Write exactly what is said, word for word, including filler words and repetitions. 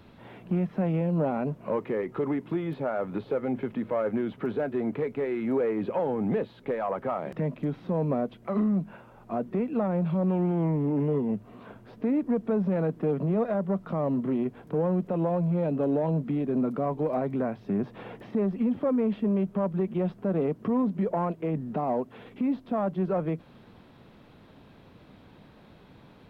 Yes, I am, Ron. Okay, could we please have the seven fifty-five News presenting K K U A's own Miss Kealakai? Thank you so much. Um, uh, Dateline Honolulu. State Representative Neil Abercrombie, the one with the long hair and the long beard and the goggle eyeglasses, says information made public yesterday proves beyond a doubt his charges of ex-